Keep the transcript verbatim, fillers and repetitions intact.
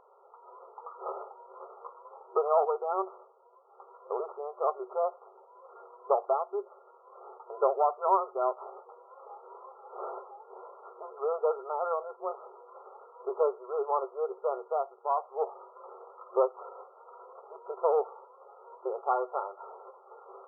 Bring it all the way down. Release the hands off your chest. Don't bounce it. And don't walk your arms out. Speed really doesn't matter on this one because you really want to do it as fast as possible. But keep control the entire time.